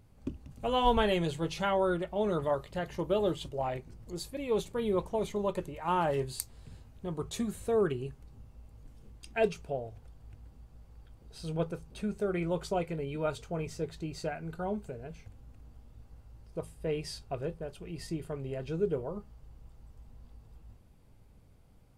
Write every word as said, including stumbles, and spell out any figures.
Hello, my name is Rich Howard, owner of Architectural Builder Supply. This video is to bring you a closer look at the Ives number two thirty edge pole. This is what the two thirty looks like in a U S twenty sixty satin chrome finish. The face of it, that's what you see from the edge of the door.